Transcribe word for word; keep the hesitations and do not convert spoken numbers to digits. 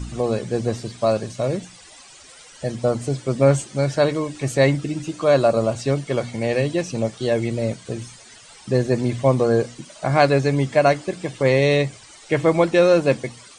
lo de, desde sus padres, ¿sabes? Entonces, pues no es, no es algo que sea intrínseco de la relación que lo genere ella, sino que ya viene, pues, desde mi fondo, de, ajá, desde mi carácter que fue, que fue moldeado desde, pe-